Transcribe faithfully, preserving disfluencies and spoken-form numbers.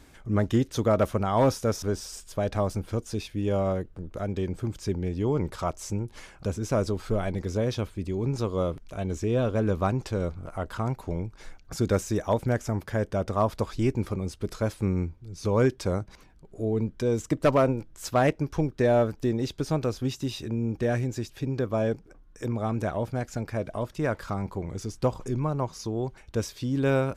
Und man geht sogar davon aus, dass bis zweitausendvierzig wir an den fünfzehn Millionen kratzen. Das ist also für eine Gesellschaft wie die unsere eine sehr relevante Erkrankung, sodass die Aufmerksamkeit darauf doch jeden von uns betreffen sollte. Und äh, es gibt aber einen zweiten Punkt, der, den ich besonders wichtig in der Hinsicht finde, weil im Rahmen der Aufmerksamkeit auf die Erkrankung ist es doch immer noch so, dass viele